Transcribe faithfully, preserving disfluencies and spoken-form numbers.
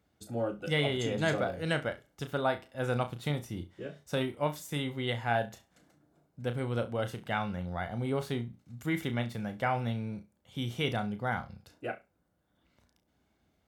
Just more the yeah, yeah, yeah. No, but there. no, but to, for like as an opportunity. Yeah. So obviously we had the people that worship Gowning, right? And we also briefly mentioned that Gowning he hid underground. Yeah.